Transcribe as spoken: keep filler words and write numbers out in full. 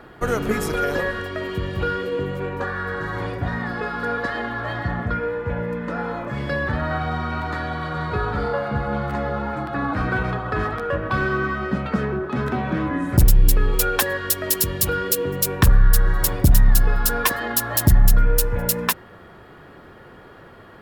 Order a pizza, Caleb.